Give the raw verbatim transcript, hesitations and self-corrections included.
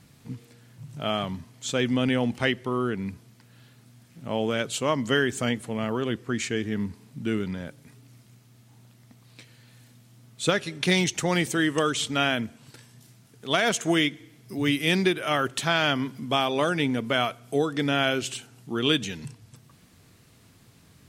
um, saved money on paper and all that. So I'm very thankful, and I really appreciate him doing that. Second Kings twenty-three, verse nine. Last week, we ended our time by learning about organized religion.